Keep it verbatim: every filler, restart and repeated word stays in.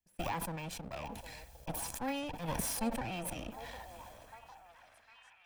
the Affirmation Bank. It's free and it's super easy.